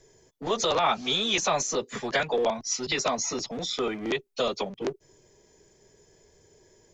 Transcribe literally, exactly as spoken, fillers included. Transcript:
乌泽那名义上是蒲甘国王，实际上是从属于的总督。